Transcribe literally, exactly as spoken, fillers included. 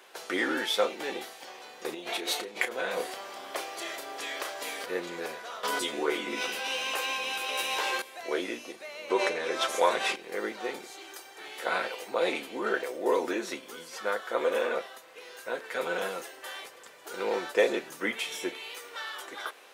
beer or something, and he, and he just didn't come out. And uh, he waited, waited, looking at his watch and everything. God almighty, where in the world is he? He's not coming out. Not coming out. And all then it reaches the, the